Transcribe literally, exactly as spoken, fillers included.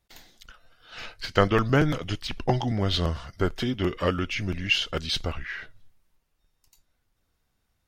C'est un dolmen de type angoumoisin, daté de à Le tumulus a disparu.